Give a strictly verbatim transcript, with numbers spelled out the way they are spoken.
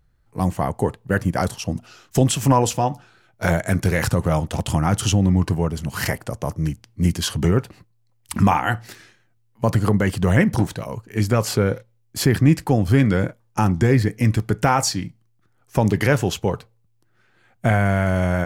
Lang verhaal kort, werd niet uitgezonden. Vond ze van alles van. Uh, en terecht ook wel, want het had gewoon uitgezonden moeten worden. Het is nog gek dat dat niet, niet is gebeurd. Maar wat ik er een beetje doorheen proefde ook, is dat ze zich niet kon vinden aan deze interpretatie van de gravelsport. Uh,